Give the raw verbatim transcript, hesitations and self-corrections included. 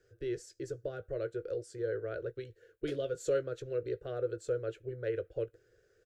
this is a byproduct of L C O, right? Like we we love it so much and want to be a part of it so much. We made a pod.